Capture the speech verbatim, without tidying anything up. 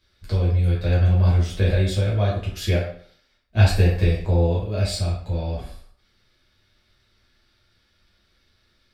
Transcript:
toimijoita ja meillä on mahdollisuus tehdä isoja vaikutuksia. S T T K, S A K,